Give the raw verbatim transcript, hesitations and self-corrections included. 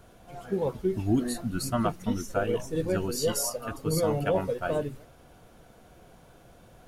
Route de Saint-Martin de Paille, zéro six, quatre cent quarante Paille